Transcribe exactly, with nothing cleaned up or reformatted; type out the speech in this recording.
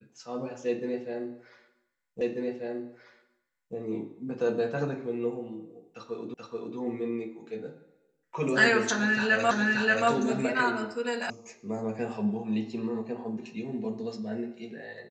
صحابك هتلاقي الدنيا فاهم، هتلاقي الدنيا فاهم يعني بت- بتاخدك منهم وبتاخد وتاخد ايدهم منك وكده. كل واحد ايوه بينشغل في فعلا، اللي حياته في اللي حياته مهما موجودين على كان، طول الأ... مهما كان حبهم ليكي، مهما كان حبك ليهم برضه غصب عنك ايه